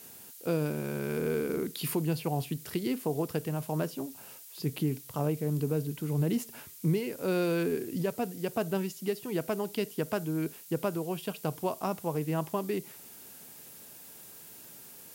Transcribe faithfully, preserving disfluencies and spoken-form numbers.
euh, qu'il faut bien sûr ensuite trier, il faut retraiter l'information, ce qui est le travail quand même de base de tout journaliste, mais il euh, n'y a pas, y a pas d'investigation, il n'y a pas d'enquête, il n'y a pas de, y a pas de recherche d'un point A pour arriver à un point B.